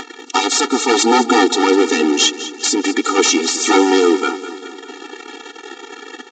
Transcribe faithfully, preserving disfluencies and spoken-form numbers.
I have sacrificed no god to my revenge, simply because she has thrown me over.